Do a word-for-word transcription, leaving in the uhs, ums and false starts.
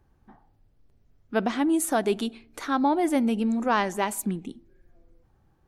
و به همین سادگی تمام زندگیمون رو از دست میدیم.